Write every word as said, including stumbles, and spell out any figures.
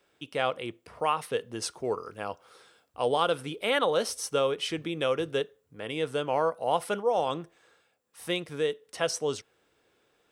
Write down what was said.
eke out a profit this quarter. Now, a lot of the analysts, though it should be noted that many of them are often wrong, think that Tesla's